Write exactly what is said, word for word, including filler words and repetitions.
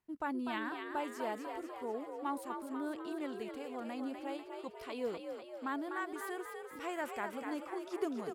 कम्पानिया बायजोआरिफोरखौ मावसाफोरनो इमेल दैथायहरनायनिफ्राय होबथायो, मानोना बिसोर भाइरास गाग्लोबनायखौ गिदोंमोन।